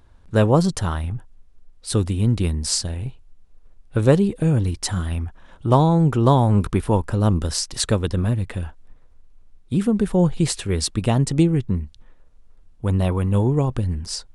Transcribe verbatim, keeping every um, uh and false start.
There was a time, so the Indians say, a very early time, long, long before Columbus discovered America, even before histories began to be written, when there were no robins,